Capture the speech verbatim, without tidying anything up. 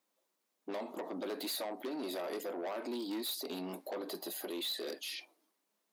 Non-probability sampling is however widely used in qualitative research.